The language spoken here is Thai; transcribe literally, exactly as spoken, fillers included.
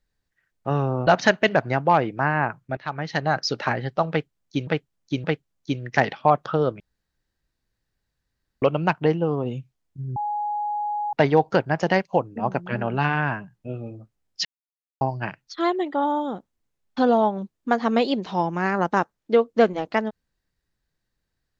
เออแล้วฉันเป็นแบบเนี้ยบ่อยมากมันทำให้ฉันอะสุดท้ายฉันต้องไปกินไปกินไปกินไก่ทอดเพิ่มอีกลดน้ำหนักได้เลยอืมแต่โยเกิร์ตน่าจะได้ผลอืเนาะกับกราโนล่ามเออลองอ่ะใช่มันก็เธอลองมันทำให้อิ่มท้องมากแล้วแบบยกเดี๋ยวนี้กัน